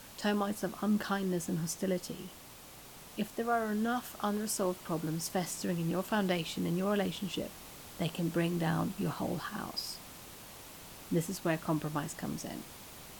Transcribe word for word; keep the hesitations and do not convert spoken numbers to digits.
termites of unkindness and hostility. If there are enough unresolved problems festering in your foundation and your relationship, they can bring down your whole house. This is where compromise comes in.